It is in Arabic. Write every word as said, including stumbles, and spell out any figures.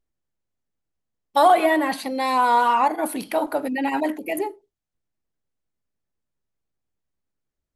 اه يعني عشان اعرف الكوكب ان انا عملت كذا.